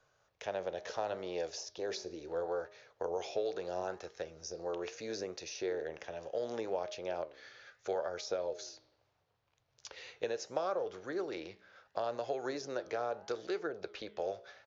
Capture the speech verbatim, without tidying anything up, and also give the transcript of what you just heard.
kind of an economy of scarcity where we're where we're holding on to things and we're refusing to share and kind of only watching out for ourselves. And it's modeled really on the whole reason that God delivered the people